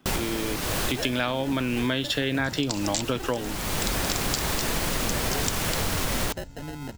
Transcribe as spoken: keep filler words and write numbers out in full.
คือจริงๆแล้วมันไม่ใช่หน้าที่ของน้องโดยตรง